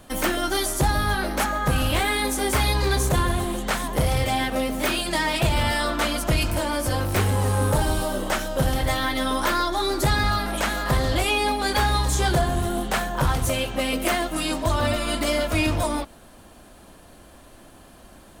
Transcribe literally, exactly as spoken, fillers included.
Take back every word, every